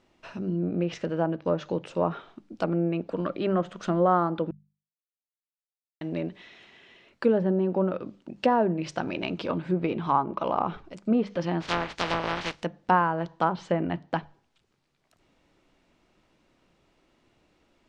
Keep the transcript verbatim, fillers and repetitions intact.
miksi tätä nyt voisi kutsua, tämmöinen niin kuin innostuksen laantuminen, niin kyllä sen niin kuin käynnistäminenkin on hyvin hankalaa. Että mistä sen saisi tavallaan sitten päälle taas sen, että